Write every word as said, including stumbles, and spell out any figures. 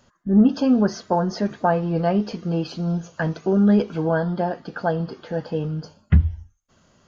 The meeting was sponsored by the United Nations and only Rwanda declined to attend.